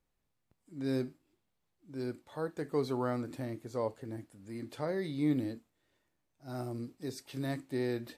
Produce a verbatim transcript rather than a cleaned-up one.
the the part that goes around the tank is all connected. The entire unit um, is connected